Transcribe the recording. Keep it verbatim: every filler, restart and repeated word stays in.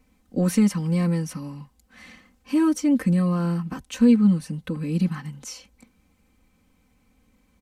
옷을 정리하면서 헤어진 그녀와 맞춰 입은 옷은 또 왜 이리 많은지.